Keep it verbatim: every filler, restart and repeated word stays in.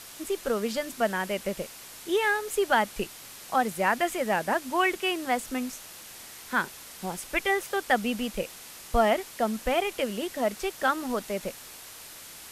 सी provisions बना देते थे। ये आम सी बात थी। और ज़्यादा से ज़्यादा गोल्ड के इन्वेस्टमेंट्स। हाँ, हॉस्पिटल्स तो तभी भी थे, पर कंपैरेटिवली खर्चे कम होते थे।